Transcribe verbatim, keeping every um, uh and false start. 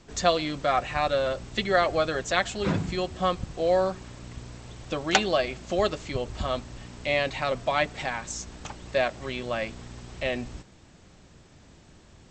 tell you about how to figure out whether it's actually the fuel pump or the relay for the fuel pump, and how to bypass that relay and